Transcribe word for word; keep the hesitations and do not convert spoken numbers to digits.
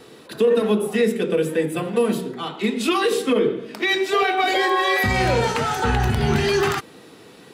Кто-то вот здесь, который стоит за мной, что ли? А, Enjoy, что ли? Enjoy победил!